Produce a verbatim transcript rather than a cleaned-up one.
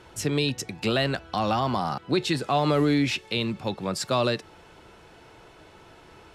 to meet Glen Alama, which is Alma Rouge in Pokemon Scarlet.